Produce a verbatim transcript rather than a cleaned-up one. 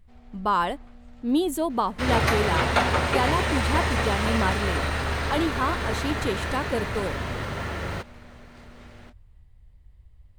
बाळ, मी जो बाहुला केला, त्याला तुझ्या पित्याने मारले, आणि हा अशी चेष्टा करतोय.